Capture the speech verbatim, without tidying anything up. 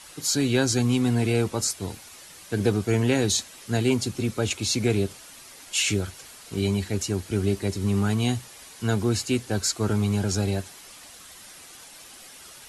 Оце я за ними ныряю под стол. Когда выпрямляюсь, на ленте три пачки сигарет. Черт, я не хотел привлекать внимание, но гости так скоро меня разорят.